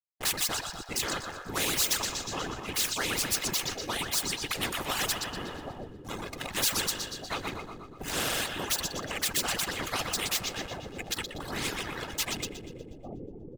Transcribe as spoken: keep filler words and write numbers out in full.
These are ways to one, makes phrases into blanks that you can improvise. This was probably the most important exercise for improvisation. It really, really changed.